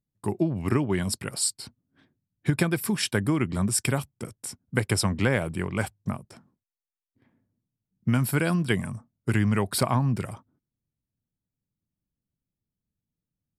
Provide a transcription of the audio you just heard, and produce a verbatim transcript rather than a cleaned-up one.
och oro i ens bröst? Hur kan det första gurglande skrattet väcka som glädje och lättnad? Men förändringen rymmer också andra,